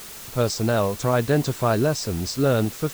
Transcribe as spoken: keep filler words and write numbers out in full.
personnel to identify lessons learned for